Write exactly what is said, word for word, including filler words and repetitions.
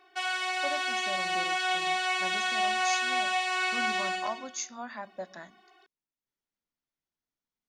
خودتون سرم درست کنید. مگه سرم چیه؟ دو لیوان آب و چهار حبه قند.